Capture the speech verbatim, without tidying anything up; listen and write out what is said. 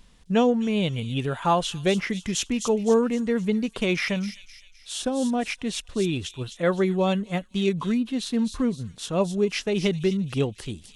No man in either house ventured to speak a word in their vindication. So much displeased was everyone at the egregious imprudence of which they had been guilty.